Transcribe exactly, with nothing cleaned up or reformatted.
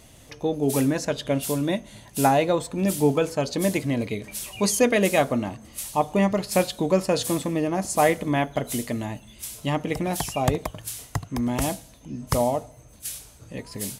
को गूगल में search console में लाएगा, उसके अंदर गूगल सर्च में दिखने लगेगा। उससे पहले क्या करना है, आपको यहाँ पर सर्च गूगल सर्च कंसोल में जाना है, साइट मैप पर क्लिक करना है। यहाँ पे लिखना है साइट मैप डॉट एक सेकेंड